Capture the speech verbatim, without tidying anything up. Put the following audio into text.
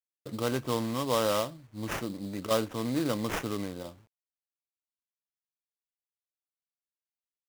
Galeta ununu bayağı Mısır, galeta unu değil de mısır unuyla